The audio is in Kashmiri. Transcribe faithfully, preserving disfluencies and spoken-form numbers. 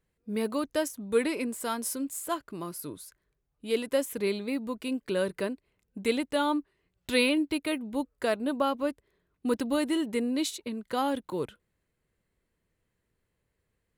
مےٚ گوٚو تس بٕڑٕ انسان سنٛد سکھ محسوس ییٚلہ تس ریلوے بکنگ کلرکن دلہ تام ٹرٛین ٹکٹ بک کرنہٕ باپت متبادل دنہٕ نش انکار کوٚر۔